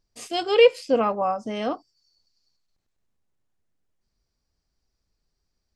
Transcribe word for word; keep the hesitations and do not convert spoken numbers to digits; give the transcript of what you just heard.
스그립스라고 아세요?